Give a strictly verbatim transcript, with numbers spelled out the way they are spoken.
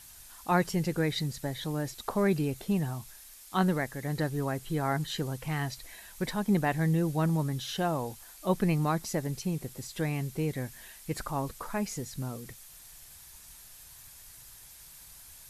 Arts Integration Specialist Corey Diaquino. On the record on W I P R, I'm Sheila Cast. We're talking about her new one-woman show, opening March seventeenth at the Strand Theater. It's called Crisis Mode.